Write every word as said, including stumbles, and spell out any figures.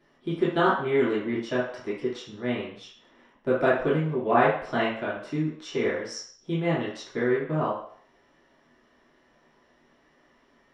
He could not merely reach up to the kitchen range, but by putting a wide plank on two chairs, he managed very well.